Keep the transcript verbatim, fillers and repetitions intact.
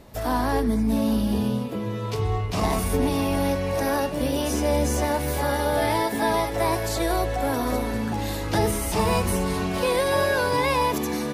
Harmony left me with the pieces of forever that you broke. But since you left,